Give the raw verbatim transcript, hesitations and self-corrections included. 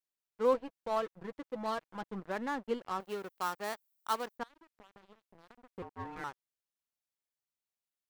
ரோஹித் பால், ரித்துகுமார் மற்றும் ரன்னா கில் ஆகியோருக்காக அவர் சாய்வு பாதையில் நடந்து சென்றுள்ளார்.